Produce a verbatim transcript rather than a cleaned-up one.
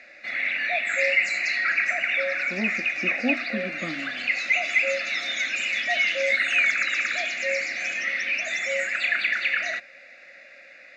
Слушай, психотку ебаную.